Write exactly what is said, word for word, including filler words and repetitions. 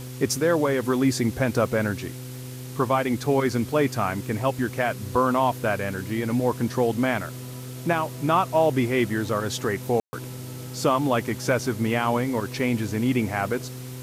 It's their way of releasing pent-up energy. Providing toys and playtime can help your cat burn off that energy in a more controlled manner. Now, not all behaviors are as straightforward. Some, like excessive meowing or changes in eating habits,